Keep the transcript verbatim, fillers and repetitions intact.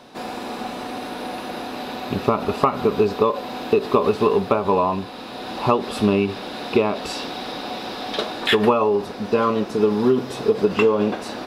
In fact, the fact that there's got it's got this little bevel on helps me get the weld down into the root of the joint